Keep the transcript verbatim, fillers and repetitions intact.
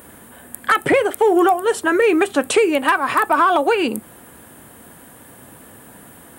I pray the fool don't listen to me, Mister T, and have a happy Halloween.